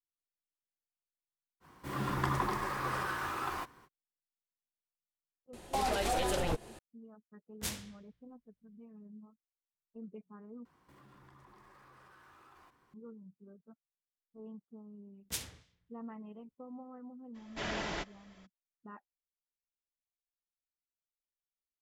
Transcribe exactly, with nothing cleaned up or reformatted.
Y hasta que los amores que nosotros debemos empezar a educar incluso en que la manera en cómo vemos el mundo va cambiando, va